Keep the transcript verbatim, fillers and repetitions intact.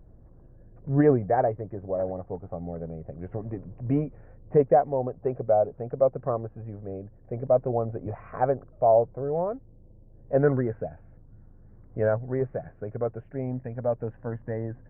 really, that I think is what I want to focus on more than anything. Just be, take that moment, think about it, think about the promises you've made, think about the ones that you haven't followed through on, and then reassess. You know, reassess. Think about the stream, think about those first days.